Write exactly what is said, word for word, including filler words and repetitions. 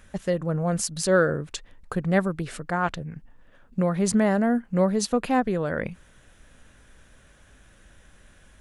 method, when once observed, could never be forgotten, nor his manner, nor his vocabulary.